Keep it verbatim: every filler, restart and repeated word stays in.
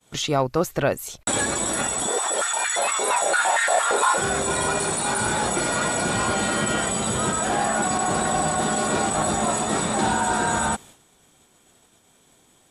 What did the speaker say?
și autostrăzi.